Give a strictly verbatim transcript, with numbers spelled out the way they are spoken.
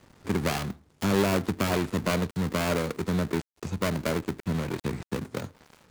κρυβά. Αλλά και πάλι θα πάω να την πάρω, ήταν να πεις ότι θα πάω να πάρω και πιο νωρίς, όχι έπειτα.